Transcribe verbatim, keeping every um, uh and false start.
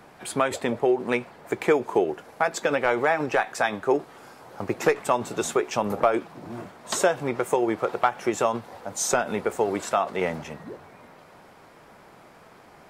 most importantly, the kill cord. That's going to go round Jack's ankle and be clipped onto the switch on the boat, certainly before we put the batteries on and certainly before we start the engine.